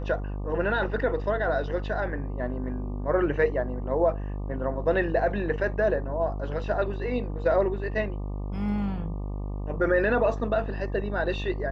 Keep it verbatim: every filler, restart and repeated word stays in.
شقه، رغم ان انا على فكره بتفرج على اشغال شقه من يعني من المره اللي فات، يعني اللي هو من رمضان اللي قبل اللي فات ده، لان هو اشغال شقه جزئين، جزء اول وجزء تاني. امم طب بما اننا بقى اصلا بقى في الحته دي، معلش يعني